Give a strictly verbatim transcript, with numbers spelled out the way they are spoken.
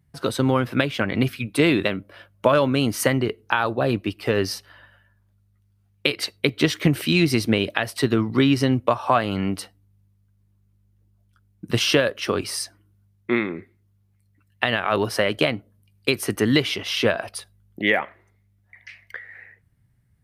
got some more information on it. And if you do, then by all means, send it our way, because it it just confuses me as to the reason behind the shirt choice. Mm. And I will say again, it's a delicious shirt. Yeah.